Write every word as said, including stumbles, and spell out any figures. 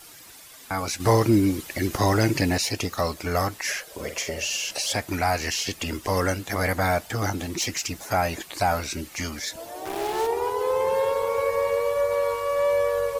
I was born in Poland in a city called Lodz, which is the second largest city in Poland. There were about two hundred sixty-five thousand Jews.